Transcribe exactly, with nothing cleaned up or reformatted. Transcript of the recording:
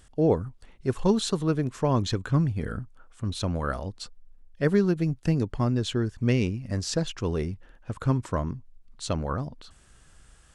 Or, if hosts of living frogs have come here from somewhere else, every living thing upon this earth may, ancestrally, have come from somewhere else.